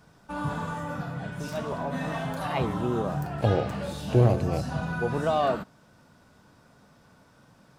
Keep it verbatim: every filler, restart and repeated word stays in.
不应该就是奥姆太热。哦，多少度呀？我不知道。